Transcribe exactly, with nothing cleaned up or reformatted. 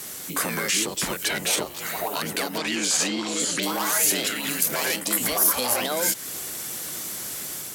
Commercial potential on W Z B C. This is no